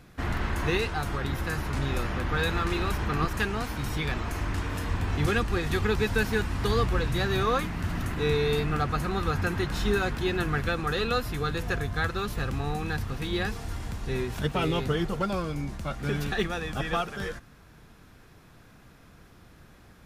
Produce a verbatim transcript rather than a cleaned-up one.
de Acuaristas Unidos. Recuerden, amigos, conózcanos y síganos. Y bueno, pues yo creo que esto ha sido todo por el día de hoy. Eh, nos la pasamos bastante chido aquí en el mercado de Morelos. Igual este Ricardo se armó unas cosillas. Este... Ahí para el nuevo proyecto. Bueno, ya iba a decir aparte...